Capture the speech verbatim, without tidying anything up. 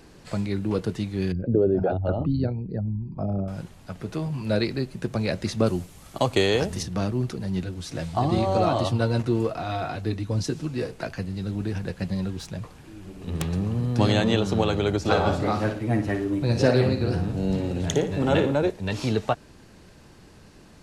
panggil dua atau tiga. Dua tiga. Uh, tapi yang yang uh, apa tu menarik dia, kita panggil artis baru. Okey. Artis baru untuk nyanyi lagu slam. Ah. Jadi kalau artis undangan tu uh, ada di konsert tu, dia tak akan nyanyi lagu dia, dia akan nyanyi lagu slam. Hmm. Menyanyi semua lagu-lagu slam ah, dengan cara mereka. Dengan cara mereka. Hmm. Okey, menarik menarik. Nanti lepas